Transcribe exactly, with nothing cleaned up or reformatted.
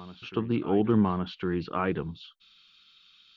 Most of the older monastery's items